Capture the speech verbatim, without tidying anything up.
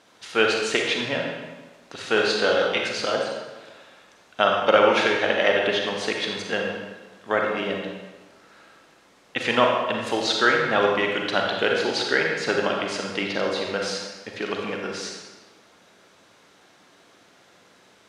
first section here, the first uh, exercise, um, but I will show you how to add additional sections in right at the end. If you're not in full screen, now would be a good time to go to full screen, so there might be some details you miss if you're looking at this